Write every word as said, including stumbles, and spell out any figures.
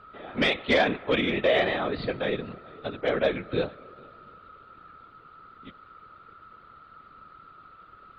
മേയ്ക്കാൻ ഒരു ഇടയനെ ആവശ്യമുണ്ടായിരുന്നു. അതിപ്പോ എവിടെ കിട്ടുക?